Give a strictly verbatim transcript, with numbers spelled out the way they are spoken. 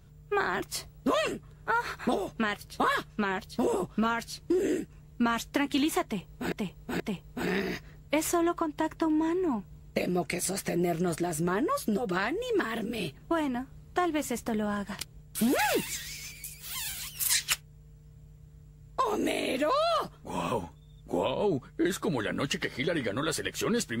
Marge. Oh. Marge. Marge. Marge. Marge, tranquilízate. Te, te. Es solo contacto humano. Temo que sostenernos las manos no va a animarme. Bueno, tal vez esto lo haga. ¡Homero! ¡Wow! ¡Wow! Es como la noche que Hillary ganó las elecciones.